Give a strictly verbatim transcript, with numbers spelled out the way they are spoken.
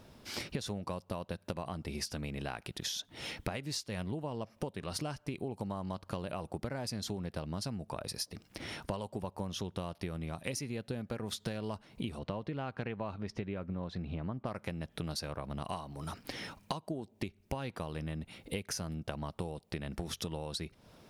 ja suun kautta otettava antihistamiinilääkitys. Päivystäjän luvalla potilas lähti ulkomaanmatkalle alkuperäisen suunnitelmansa mukaisesti. Valokuvakonsultaation ja esitietojen perusteella ihotautilääkäri vahvisti diagnoosin hieman tarkennettuna seuraavana aamuna. Akuutti paikallinen eksantamatoottinen pustuloosi,